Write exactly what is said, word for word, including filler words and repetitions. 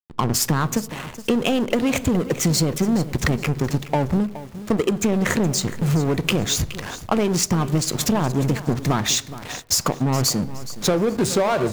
alle staten in één richting te zetten met betrekking tot het openen van de interne grenzen voor de kerst. Alleen de staat West-Australië ligt nog dwars. Scott Morrison. So we've decided